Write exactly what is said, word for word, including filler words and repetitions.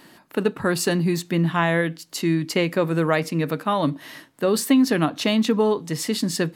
for the person who's been hired to take over the writing of a column. Those things are not changeable. Decisions have